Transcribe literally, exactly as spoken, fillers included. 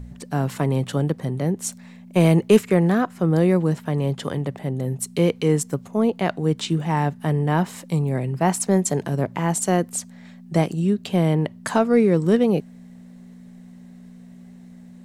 of financial independence. And if you're not familiar with financial independence, it is the point at which you have enough in your investments and other assets that you can cover your living expenses